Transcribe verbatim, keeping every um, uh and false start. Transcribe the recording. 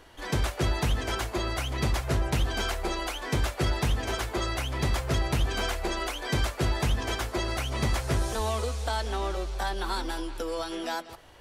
ನೋಡುತ್ತಾ ನೋಡುತ್ತಾ ನಾನಂತೂ ಹಂಗ